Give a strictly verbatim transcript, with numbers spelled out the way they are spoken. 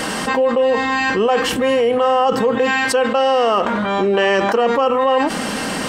కుడు లక్ష్మీనాథుడిచ్చట నేత్రపర్వం